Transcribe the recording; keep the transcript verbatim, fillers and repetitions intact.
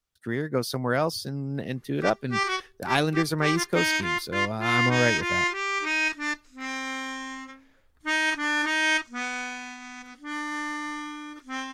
career, go somewhere else and, and do it up. And the Islanders are my East Coast team, so uh, I'm all right with that.